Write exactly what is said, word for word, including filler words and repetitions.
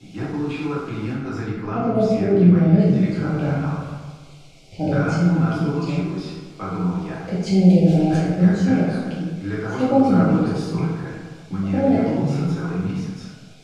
Я получил от клиента за рекламу в сетке моих телеграм-каналов. Да, у нас получилось, подумал я. Когда для того, чтобы заработать столько, мне требовался целый месяц.